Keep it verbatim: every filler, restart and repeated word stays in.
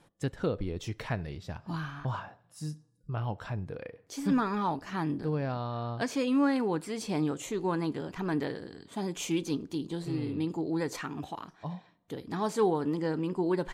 就特别去看了一下，哇哇，这蛮好看的耶，其实蛮好看的对啊，而且因为我之前有去过那个他们的算是取景地，就是名古屋的长华、嗯、哦，对，然后是我那个名古屋的